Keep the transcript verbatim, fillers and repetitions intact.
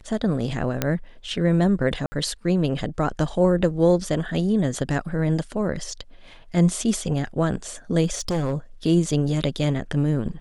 Suddenly, however, she remembered how her screaming had brought the horde of wolves and hyenas about her in the forest, and ceasing at once, lay still, gazing yet again at the moon.